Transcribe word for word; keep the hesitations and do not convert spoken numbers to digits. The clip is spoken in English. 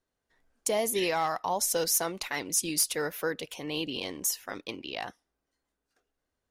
Desi are also sometimes used to refer to Canadians from India.